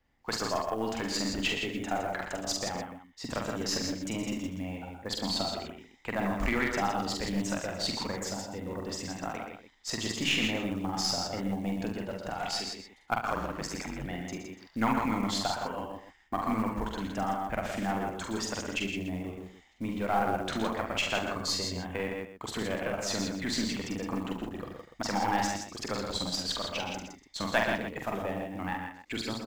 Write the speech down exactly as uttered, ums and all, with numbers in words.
Questo va oltre il semplice evitare la cartella spam. Si tratta di essere emittenti di email responsabili che danno priorità all'esperienza e alla sicurezza dei loro destinatari. Se gestisci email in massa è il momento di adattarsi, accogliere questi cambiamenti, non come un ostacolo, ma come un'opportunità per affinare le tue strategie di email, migliorare la tua capacità di consegna e costruire relazioni più significative con il tuo pubblico. Ma siamo onesti, queste cose possono essere scoraggianti, sono tecniche e farle bene non è, giusto?